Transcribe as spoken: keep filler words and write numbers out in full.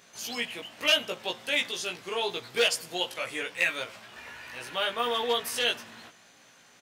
so we can plant the potatoes and grow the best vodka here ever. As my mama once said,